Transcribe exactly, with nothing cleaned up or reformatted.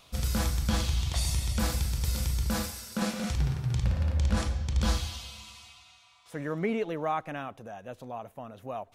So you're immediately rocking out to that. That's a lot of fun as well.